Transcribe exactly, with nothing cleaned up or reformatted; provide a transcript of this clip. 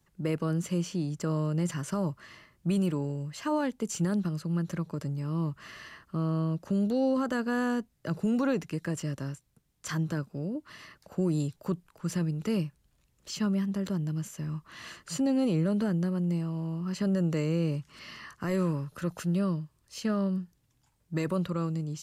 매번 세 시 이전에 자서 미니로 샤워할 때 지난 방송만 들었거든요. 어, 공부하다가 아, 공부를 늦게까지 하다 잔다고 고이, 곧 고삼인데 시험이 한 달도 안 남았어요. 수능은 일 년도 안 남았네요 하셨는데 아유 그렇군요. 시험 매번 돌아오는 이